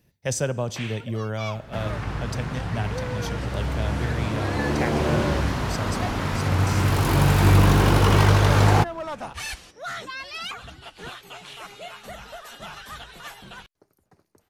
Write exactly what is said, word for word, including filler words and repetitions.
has said about you that you're uh, a, a technician, not a technician, but like a very uh, tactical salesman.